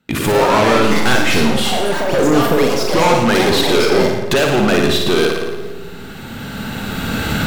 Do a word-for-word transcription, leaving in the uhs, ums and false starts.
for our own actions. God made us do it, or the devil made us do it.